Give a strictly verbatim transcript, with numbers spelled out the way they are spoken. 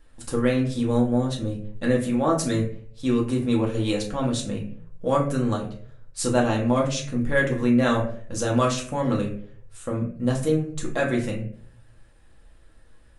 To rain he won't want me, and if he wants me, he will give me what he has promised me, warmth and light, so that I march comparatively now as I marched formerly, from nothing to everything.